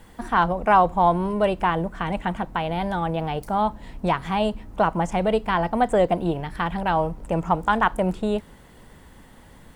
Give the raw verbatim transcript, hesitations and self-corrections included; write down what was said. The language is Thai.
ค่ะพวกเราพร้อมบริการลูกค้าในครั้งถัดไปแน่นอนยังไงก็อยากให้กลับมาใช้บริการแล้วก็มาเจอกันอีกนะคะทั้งเราเตรียมพร้อมต้อนรับเต็มที่